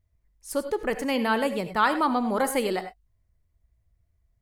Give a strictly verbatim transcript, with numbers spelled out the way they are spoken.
சொத்து பிரச்சனைனால என் தாய் மாமன் முறை செய்யல.